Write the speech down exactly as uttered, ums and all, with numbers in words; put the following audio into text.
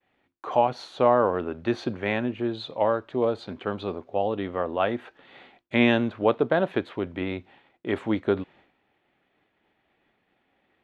costs are or the disadvantages are to us in terms of the quality of our life, and what the benefits would be if we could